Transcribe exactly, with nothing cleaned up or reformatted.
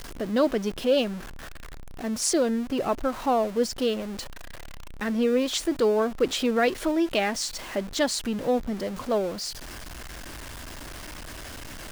but nobody came, and soon the upper hall was gained, and he reached the door which he rightfully guessed had just been opened and closed.